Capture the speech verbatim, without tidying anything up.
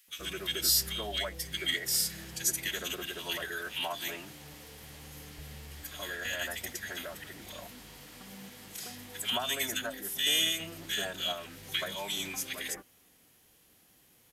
a little bit of Snow White to the mix, just to get a little bit of a lighter modeling color, and I think it turned out pretty well. If modeling is not your thing, then um, by all means, like I